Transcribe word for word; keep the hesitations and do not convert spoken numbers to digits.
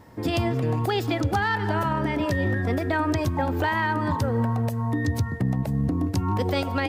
Tears, wasted water's all that is, and it don't make no flowers grow. Good things might